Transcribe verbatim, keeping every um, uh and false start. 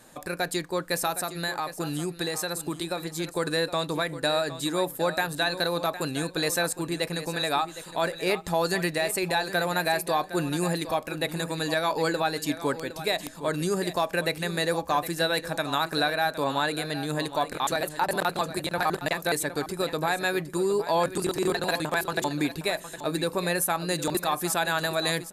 Doctor का cheat code के साथ साथ मैं आपको न्यू प्लेसर स्कूटी का भी चीट कोड दे देता हूं। तो भाई जीरो फोर टाइम्स डायल करोगे तो आपको न्यू प्लेसर स्कूटी देखने को मिलेगा और एट थाउजेंड जैसे ही डायल करोगे ना गैस तो आपको न्यू हेलीकॉप्टर देखने को मिल जाएगा ओल्ड वाले चीट कोड पे, ठीक है। और न्यू हेलीकॉप्टर देखने में मेरे को काफी ज्यादा खतरनाक लग रहा है, तो हमारे गेम में न्यू हेलीकॉप्टर दे सकते हो, ठीक है। तो भाई मैं अभी टू और टू, ठीक है। अभी देखो मेरे सामने ज़ॉम्बी काफी सारे आने वाले हैं,